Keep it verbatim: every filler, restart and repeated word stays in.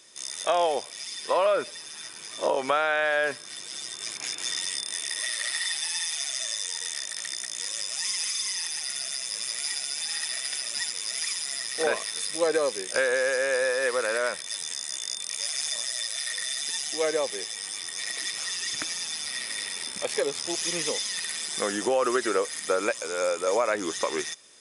Oh, Lawrence. Oh, man. Ủa, bùa đâu vậy? Ê, ê, ê, ê, bên này đây. Bùa đâu vậy? I scared the spool finish off. No, you go all the way to the the the, the what I will stop with.